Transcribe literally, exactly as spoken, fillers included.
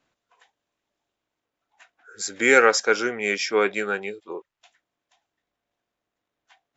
сбер расскажи мне еще один анекдот